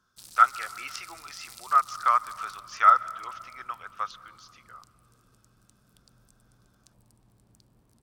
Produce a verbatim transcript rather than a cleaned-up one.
Dank Ermäßigung ist die Monatskarte für Sozialbedürftige noch etwas günstiger.